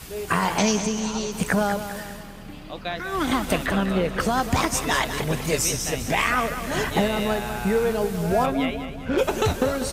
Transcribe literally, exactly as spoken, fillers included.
Uh, anything you need at the club? Okay. I don't have to come to the club. That's not what this is about. And I'm like, you're in a one person